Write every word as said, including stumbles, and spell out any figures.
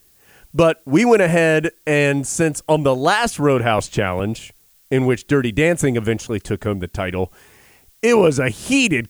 But we went ahead and since on the last Roadhouse Challenge, in which Dirty Dancing eventually took home the title, it was a heated